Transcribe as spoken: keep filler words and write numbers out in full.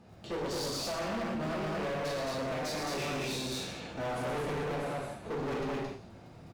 There was some sign that uh, vaccinations uh, for the